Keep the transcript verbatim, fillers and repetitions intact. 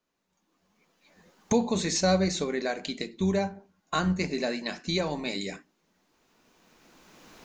Poco se sabe sobre la arquitectura antes de la dinastía omeya.